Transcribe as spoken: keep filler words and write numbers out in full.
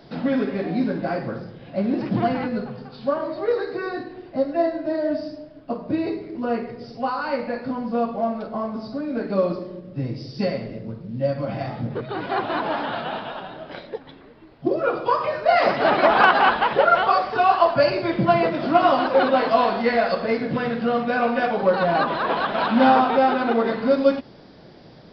really good. He's in diapers. And he's playing the drums really good. And then there's a big like slide that comes up on the on the screen that goes, "They said it would never happen." Who the fuck is that? Who the fuck saw a baby playing the drums and was like, "Oh yeah, a baby playing the drums, that'll never work out. No, that'll never work out. Good looking."